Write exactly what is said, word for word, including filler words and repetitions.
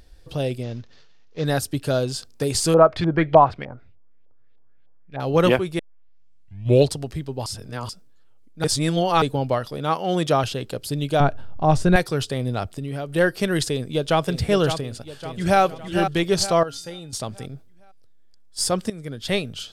play again, and that's because they stood up to the big boss man. Now, what if yeah. we get multiple people bossing? Now, Saquon Barkley, not only Josh Jacobs, then you got Austin Eckler standing up, then you have Derrick Henry standing, you got Jonathan Taylor standing up. You have your biggest stars saying something. Something's going to change.